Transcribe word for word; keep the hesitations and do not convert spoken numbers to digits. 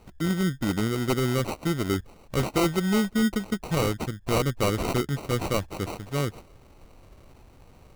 even breathing a little less steadily, as though the movement of the clouds had brought about a certain fresh access of life.